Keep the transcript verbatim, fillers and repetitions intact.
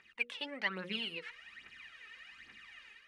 The Kingdom of Eve.